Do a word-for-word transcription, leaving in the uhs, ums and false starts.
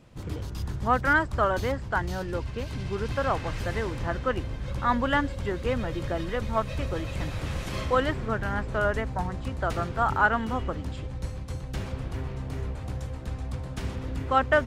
घटनास्थल में स्थानीय लोके गुरुतर अवस्था उद्धार कर आंबुलांस जोगे मेडिकल रे भर्ती करिसेंति। पुलिस घटनास्थल में पहुंची तदंत आरंभ करिछि। कटक